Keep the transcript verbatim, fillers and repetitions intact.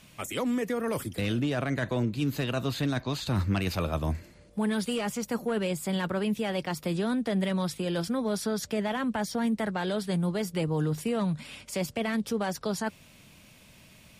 Meteorológica. El día arranca con quince grados en la costa. María Salgado. Buenos días. Este jueves en la provincia de Castellón tendremos cielos nubosos que darán paso a intervalos de nubes de evolución. Se esperan chubascos a